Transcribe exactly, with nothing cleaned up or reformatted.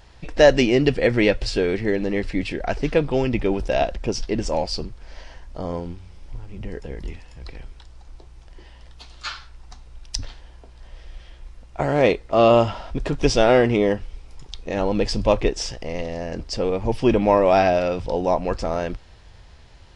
Make that the end of every episode here in the near future. I think I'm going to go with that because it is awesome. Um, I need dirt there, dude. Okay. Alright, uh, let me cook this iron here, and I'm going to make some buckets, and so hopefully tomorrow I have a lot more time.